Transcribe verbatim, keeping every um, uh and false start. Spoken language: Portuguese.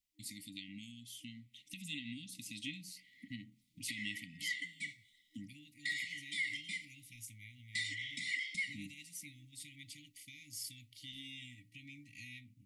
Consegui fazer almoço. Você tá fazendo almoço esses dias? Hum, o seu irmão faz. Eu, eu tô fazendo, eu, eu faço também, na verdade. Na verdade, assim, eu, geralmente ela que faz, só que pra mim é